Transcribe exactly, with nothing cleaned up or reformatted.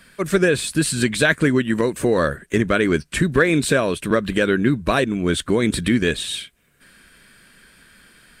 Vote for this. This is exactly what you vote for. Anybody with two brain cells to rub together knew Biden was going to do this.